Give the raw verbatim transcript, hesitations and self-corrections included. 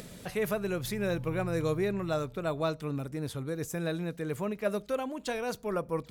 La jefa de la oficina del programa de gobierno, la doctora Waltron Martínez Olvera, está en la línea telefónica. Doctora, muchas gracias por la oportunidad.